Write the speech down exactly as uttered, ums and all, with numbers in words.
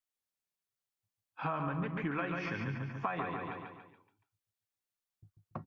Her manipulation failed.